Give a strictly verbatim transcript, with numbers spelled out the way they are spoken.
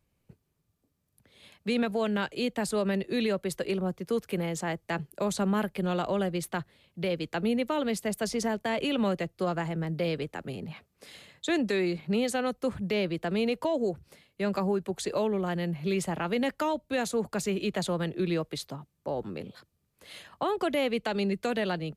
Viime vuonna Itä-Suomen yliopisto ilmoitti tutkineensa, että osa markkinoilla olevista D-vitamiinivalmisteista sisältää ilmoitettua vähemmän D-vitamiinia. Syntyi niin sanottu D-vitamiinikohu, jonka huipuksi oululainen lisäravinnekauppias uhkasi Itä-Suomen yliopistoa pommilla. Onko D-vitamiini todella niin